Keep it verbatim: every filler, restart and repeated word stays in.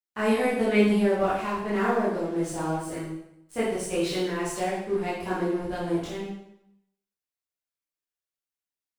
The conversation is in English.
"I heard them in here about half an hour ago, Miss Allison," said the station master, who had come in with a lantern.